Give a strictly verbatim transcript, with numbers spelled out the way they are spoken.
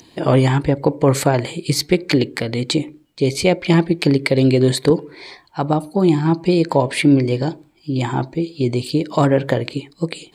और यहाँ पे आपको प्रोफाइल है, इस पर क्लिक कर दीजिए। जैसे आप यहाँ पे क्लिक करेंगे दोस्तों, अब आपको यहाँ पे एक ऑप्शन मिलेगा, यहाँ पे ये देखिए ऑर्डर करके। ओके,